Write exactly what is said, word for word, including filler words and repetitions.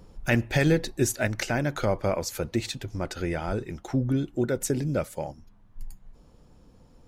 Ein Pellet ist ein kleiner Körper aus verdichtetem Material in Kugel- oder Zylinderform.